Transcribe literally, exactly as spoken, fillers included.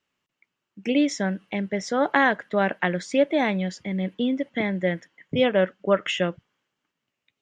Gleason empezó a actuar a los siete años en el Independent Theatre Workshop.